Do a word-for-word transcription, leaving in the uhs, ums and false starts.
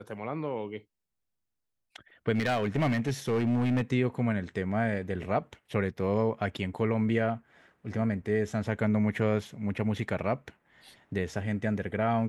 ¿Te está molando o qué? Pues mira, últimamente estoy muy metido como en el tema de- del rap, sobre todo aquí en Colombia. Últimamente están sacando muchos, mucha música rap de esa gente underground